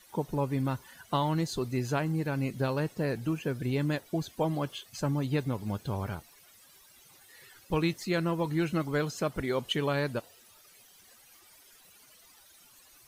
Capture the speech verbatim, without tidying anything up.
zrakoplovima, a oni su dizajnirani da lete duže vrijeme uz pomoć samo jednog motora. Policija Novog Južnog Velsa priopćila je da